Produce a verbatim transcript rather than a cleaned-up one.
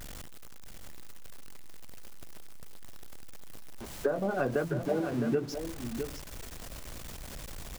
ده بقى ده ده ده